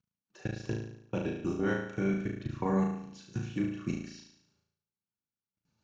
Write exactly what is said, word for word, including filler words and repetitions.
tested, but it will work perfectly for rockets with a few tweaks.